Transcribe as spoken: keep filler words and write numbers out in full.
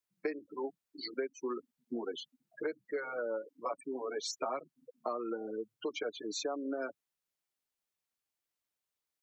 pentru județul Mureș. Cred că va fi un restart al tot ceea ce înseamnă